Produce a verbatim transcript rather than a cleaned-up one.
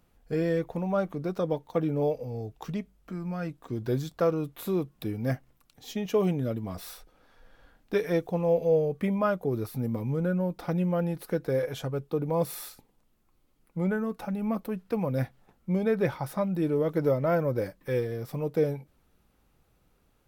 えー、このマイク出たばっかりのクリップマイクデジタルツーっていうね新商品になります。で、えー、このピンマイクをですね今胸の谷間につけて喋っております。胸の谷間といってもね胸で挟んでいるわけではないので、えー、その点